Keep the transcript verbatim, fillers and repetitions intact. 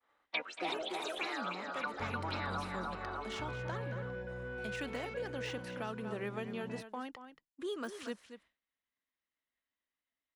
A short time. And should there be other ships crowding the river near this point, we must slip